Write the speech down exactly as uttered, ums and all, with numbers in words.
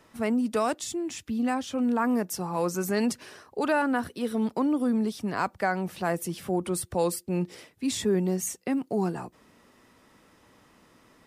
Wenn die deutschen Spieler schon lange zu Hause sind oder nach ihrem unrühmlichen Abgang fleißig Fotos posten, wie schön es im Urlaub.